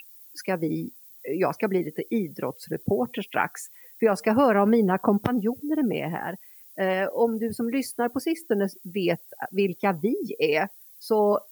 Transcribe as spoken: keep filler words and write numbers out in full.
ska vi, jag ska bli lite idrottsreporter strax. För jag ska höra om mina kompanjoner är med här. Eh, om du som lyssnar på sistone vet vilka vi är, så